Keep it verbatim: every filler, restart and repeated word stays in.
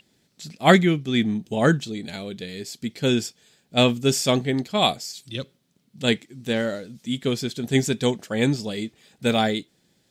arguably largely nowadays because of the sunken costs. Yep. Like, there are the ecosystem things that don't translate that I